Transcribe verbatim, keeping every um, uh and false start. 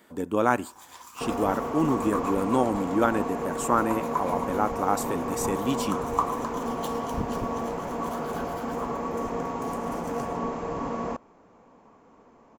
de dolari și doar unu virgulă nouă milioane de persoane au apelat la astfel de servicii.